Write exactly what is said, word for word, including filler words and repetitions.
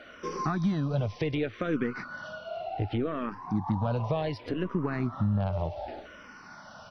Are you an ophidiophobic? If you are, you'd be well advised to look away now.